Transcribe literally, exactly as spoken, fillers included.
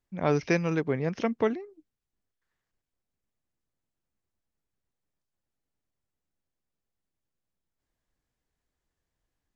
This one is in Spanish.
¿A ustedes no le ponían trampolín?